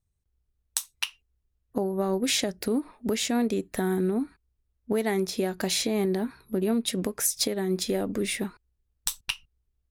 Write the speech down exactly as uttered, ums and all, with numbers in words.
Obubaho bushatu bw'eshonda itaano bw'erangi ya kashenda buri omu kibokisi ky'erangi ya bujwa.